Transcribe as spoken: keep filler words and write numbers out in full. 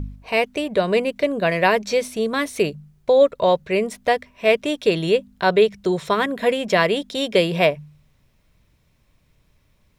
Haiti Dominican गणराज्य सीमा से port ऑ Prince तक हैती के लिए अब एक तूफान घड़ी जारी की गई है।